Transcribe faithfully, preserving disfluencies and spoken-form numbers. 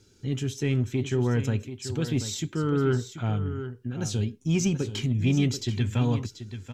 interesting feature interesting where it's like it's supposed to be super, super um, not necessarily easy, but convenient to develop, to develop